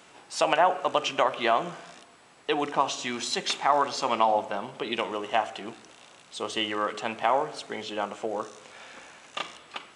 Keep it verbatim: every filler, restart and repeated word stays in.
Summon out a bunch of Dark Young. It would cost you six power to summon all of them, but you don't really have to. So say you were at ten power, this brings you down to four.